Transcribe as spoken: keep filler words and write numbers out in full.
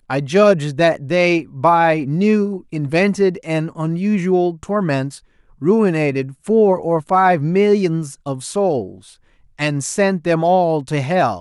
I judge that they, by new, invented, and unusual torments, ruinated four or five millions of souls, and sent them all to hell.